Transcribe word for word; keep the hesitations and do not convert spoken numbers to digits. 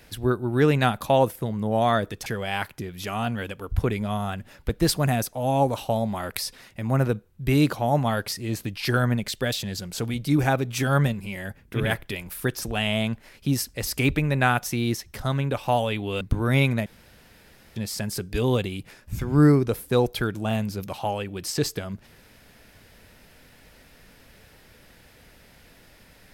We're, we're really not called film noir at the retroactive genre that we're putting on, but this one has all the hallmarks, and one of the big hallmarks is the German expressionism. So we do have a German here directing, mm-hmm. Fritz Lang. He's escaping the Nazis, coming to Hollywood, bring that sensibility through the filtered lens of the Hollywood system.